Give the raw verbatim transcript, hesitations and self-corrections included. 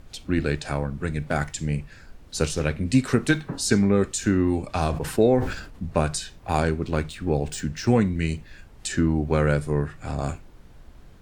relay tower and bring it back to me such that I can decrypt it, similar to uh, before, but I would like you all to join me to wherever uh,